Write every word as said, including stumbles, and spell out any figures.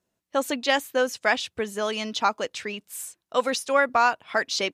He'll suggest those fresh Brazilian chocolate treats over store-bought heart-shaped